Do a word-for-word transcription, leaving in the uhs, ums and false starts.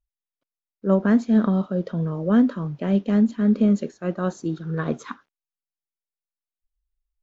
老闆請我去銅鑼灣唐街間餐廳食西多士飲奶茶